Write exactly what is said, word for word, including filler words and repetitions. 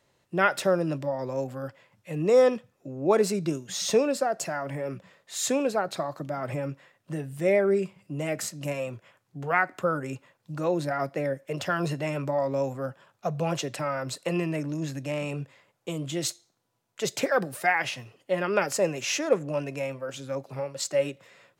not turning the ball over. And then what does he do? Soon as I tout him, soon as I talk about him, the very next game, Brock Purdy goes out there and turns the damn ball over a bunch of times, and then they lose the game in just just terrible fashion. And I'm not saying they should have won the game versus Oklahoma State,